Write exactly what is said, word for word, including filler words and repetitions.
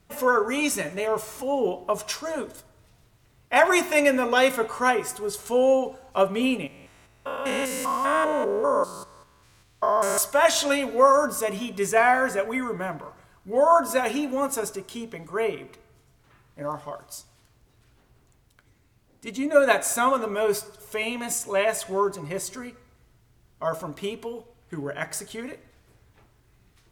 for a reason. They are full of truth. Everything in the life of Christ was full of meaning. Especially words that he desires that we remember. Words that he wants us to keep engraved in our hearts. Did you know that some of the most famous last words in history are from people who were executed?